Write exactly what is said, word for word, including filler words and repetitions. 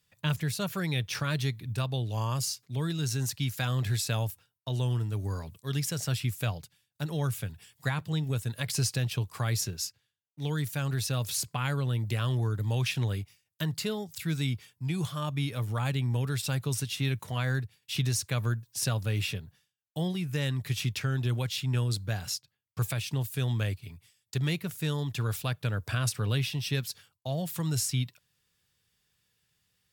After suffering a tragic double loss, Lori Lazinski found herself alone in the world, or at least that's how she felt, an orphan, grappling with an existential crisis. Lori found herself spiraling downward emotionally until, through the new hobby of riding motorcycles that she had acquired, she discovered salvation. Only then could she turn to what she knows best, professional filmmaking, to make a film to reflect on her past relationships, all from the seat